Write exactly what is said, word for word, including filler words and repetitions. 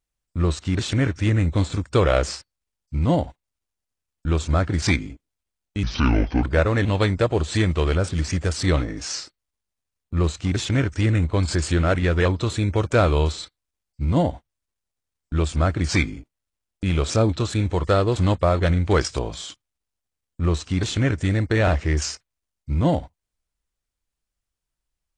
¿Los Kirchner tienen constructoras? No. Los Macri sí. Y se otorgaron el noventa por ciento de las licitaciones. ¿Los Kirchner tienen concesionaria de autos importados? No. Los Macri sí. Y los autos importados no pagan impuestos. ¿Los Kirchner tienen peajes? No.